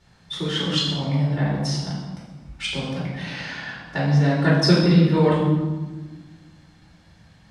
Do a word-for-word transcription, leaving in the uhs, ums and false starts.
слышала, что мне нравится что-то, там, не знаю, кольцо перевернуто.